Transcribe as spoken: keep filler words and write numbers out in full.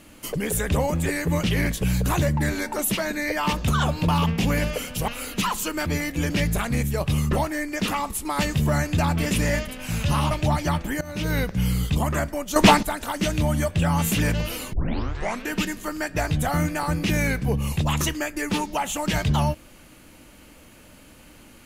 Me say don't even itch. Collect the little spenny and come back quick. Just remember the limit, and if you run in the cops, my friend, that is it. I'm why you pure lip. Got them bunch of bantan, cause you know you can't slip. One day with him for make them turn and dip. Watch him make the road wash on them out.